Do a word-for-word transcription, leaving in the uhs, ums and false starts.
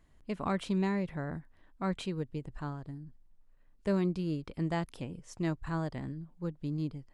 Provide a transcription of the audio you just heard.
If Archie married her, Archie would be the paladin, though indeed in that case no paladin would be needed.